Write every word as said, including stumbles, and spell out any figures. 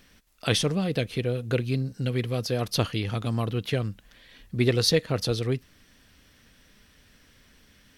Այսօրվա հայտակիրը գրգին նվիրված է Արցախի հակամարտության։ Բիդելսեք հարցազրույց